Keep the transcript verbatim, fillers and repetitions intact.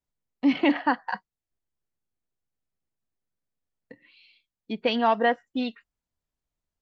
E tem obras fixas.